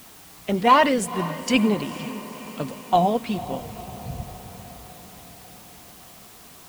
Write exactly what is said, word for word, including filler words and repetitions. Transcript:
And that is the dignity of all people.